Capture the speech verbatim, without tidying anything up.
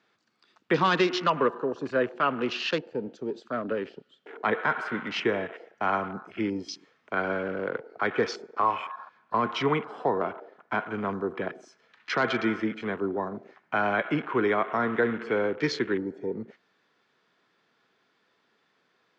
Behind each number, of course, is a family shaken to its foundations. I absolutely share um, his, uh, I guess, our, our joint horror at the number of deaths. Tragedies, each and every one. Uh, equally, I, I'm going to disagree with him